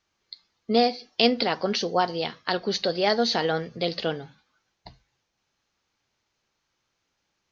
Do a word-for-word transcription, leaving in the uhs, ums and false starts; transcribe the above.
Ned entra con su guardia al custodiado Salón del Trono.